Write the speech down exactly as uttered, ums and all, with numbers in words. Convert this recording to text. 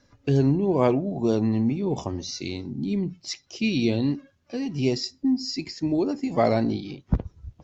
Rnu ɣer wugar n mya u xemsin n yimttekkiyen ara d-yasen seg tmura tiberraniyin.